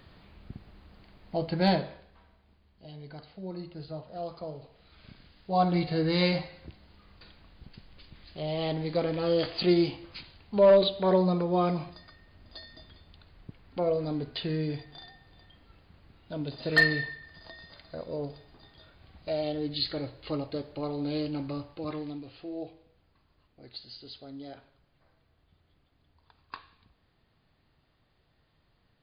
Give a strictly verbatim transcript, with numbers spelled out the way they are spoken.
Not too bad. And we got four litres of alcohol. One litre there. And we got another three bottles. Bottle number one. Bottle number two. Number three. Uh-oh. And we just got to fill up that bottle there. Number Bottle number four. Which is this one, yeah.